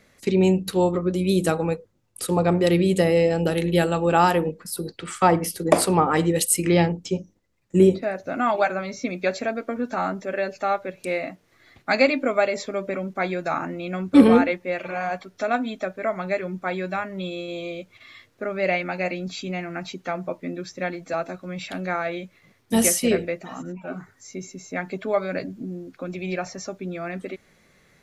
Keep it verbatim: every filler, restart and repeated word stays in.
riferimento proprio di vita, come insomma cambiare vita e andare lì a lavorare con questo che tu fai, visto che insomma hai diversi clienti lì. Certo, no, guardami, sì, mi piacerebbe proprio tanto in realtà perché magari provare solo per un paio d'anni, non Mhm. provare per eh, tutta la vita, però magari un paio d'anni proverei magari in Cina, in una città un po' più industrializzata come Shanghai, mi Eh sì. piacerebbe tanto. Sì, sì, sì, anche tu avere- mh, condividi la stessa opinione per il...